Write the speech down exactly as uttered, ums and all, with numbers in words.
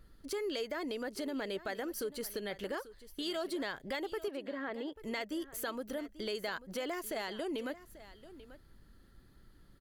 నిమజ్జన్ లేదా నిమజ్జనం అనే పదం సూచిస్తున్నట్లుగా, ఈ రోజున గణపతి విగ్రహాన్ని నది, సముద్రం లేదా జలాశయాల్లో నిమజ్జనం చేస్తారు.